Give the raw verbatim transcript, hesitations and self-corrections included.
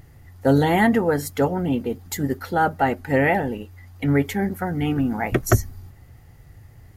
The land was donated to the club by Pirelli in return for naming rights.